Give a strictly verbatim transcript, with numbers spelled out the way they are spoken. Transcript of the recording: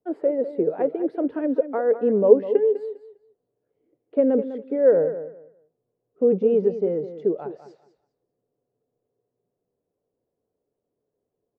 I'll say this to you. I think sometimes our emotions can obscure who Jesus is to us.